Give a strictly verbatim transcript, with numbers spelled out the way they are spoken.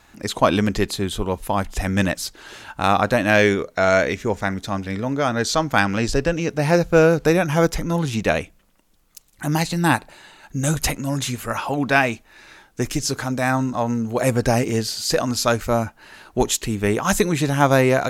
It's quite limited to sort of five to ten minutes. Uh, I don't know uh, if your family time's any longer. I know some families, they don't they have a, they don't have a technology day. Imagine that. No technology for a whole day. The kids will come down on whatever day it is, sit on the sofa, watch T V. I think we should have a, a